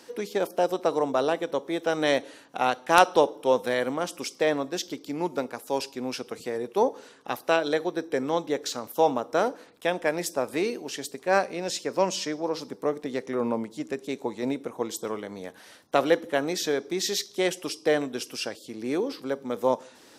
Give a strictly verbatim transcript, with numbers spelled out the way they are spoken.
Του είχε αυτά εδώ τα γρομπαλάκια τα οποία ήταν α, κάτω από το δέρμα, στους τένοντες και κινούνταν καθώς κινούσε το χέρι του. Αυτά λέγονται τενόντια ξανθώματα και αν κανείς τα δει, ουσιαστικά είναι σχεδόν σίγουρος ότι πρόκειται για κληρονομική τέτοια οικογενή υπερχολυστερολεμία. Τα βλέπει κανείς επίσης και στους τένοντες τους αχιλλίους. Βλέπουμε εδώ